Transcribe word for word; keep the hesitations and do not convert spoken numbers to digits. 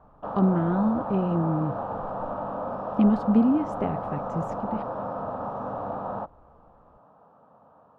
og meget øh, jamen også viljestærk faktisk.